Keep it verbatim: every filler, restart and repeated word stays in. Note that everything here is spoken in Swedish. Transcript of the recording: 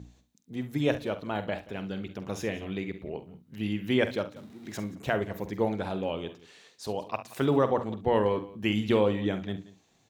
vi vet ju att de är bättre än den mittenplaceringen de ligger på. Vi vet ju att liksom, Carrick har fått igång det här laget. Så att förlora bort mot Borough, det gör ju egentligen